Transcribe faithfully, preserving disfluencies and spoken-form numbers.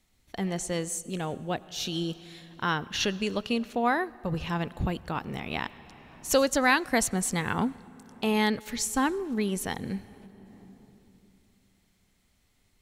And this is, you know, what she um, should be looking for, but we haven't quite gotten there yet. So it's around Christmas now, and for some reason,